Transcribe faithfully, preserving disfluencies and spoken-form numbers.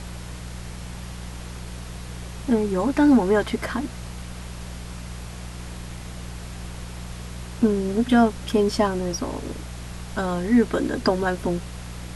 嗯，有，但是我没有去看。嗯，比较偏向那种呃日本的动漫风